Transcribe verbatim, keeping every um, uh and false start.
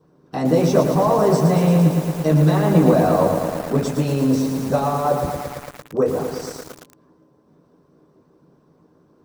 And they shall call his name Emmanuel, which means God with us.